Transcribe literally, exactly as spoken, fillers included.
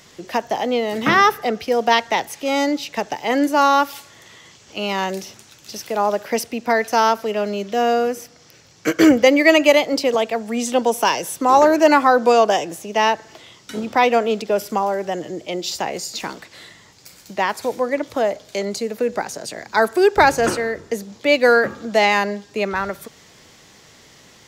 You cut the onion in half and peel back that skin. She cut the ends off and just get all the crispy parts off. We don't need those. Then you're gonna get it into like a reasonable size, smaller than a hard-boiled egg. See that? And you probably don't need to go smaller than an inch-sized chunk. That's what we're gonna put into the food processor. Our food processor is bigger than the amount of food.